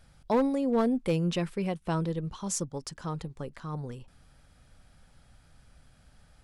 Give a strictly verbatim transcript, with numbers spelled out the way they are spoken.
Only one thing Jeffrey had found it impossible to contemplate calmly.